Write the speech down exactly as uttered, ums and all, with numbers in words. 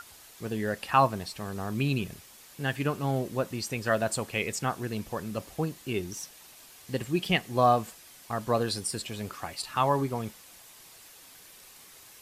whether you're a Calvinist or an Arminian. Now, if you don't know what these things are, that's okay. It's not really important. The point is that if we can't love our brothers and sisters in Christ, how are we going